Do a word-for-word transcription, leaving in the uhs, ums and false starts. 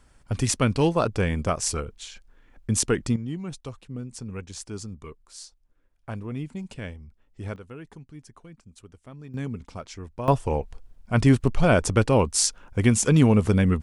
And he spent all that day in that search, inspecting numerous documents and registers and books, and when evening came, he had a very complete acquaintance with the family nomenclature of Barthorpe, and he was prepared to bet odds against anyone of the name of